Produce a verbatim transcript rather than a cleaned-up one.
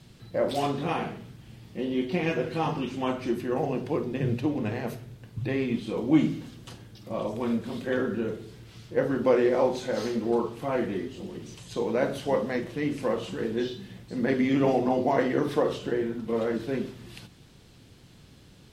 at one time. And you can't accomplish much if you're only putting in two and a half days a week uh, when compared to everybody else having to work five days a week. So that's what makes me frustrated. And maybe you don't know why you're frustrated, but I think